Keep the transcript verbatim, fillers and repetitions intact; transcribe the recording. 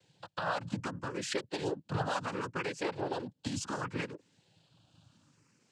ఆర్థిక భవిష్యత్తులో ప్రమాదంలో పడే సేవలను తీసుకోవట్లేదు.